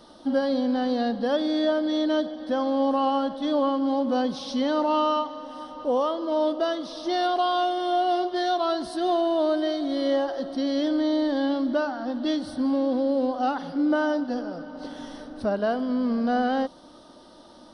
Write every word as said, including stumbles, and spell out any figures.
بين يدي من التوراة ومبشرا ومبشرا برسول يأتي من بعد اسمه أحمد فلما